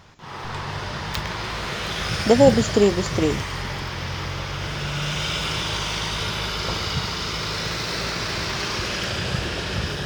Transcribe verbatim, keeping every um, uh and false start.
Давай быстрее, быстрее.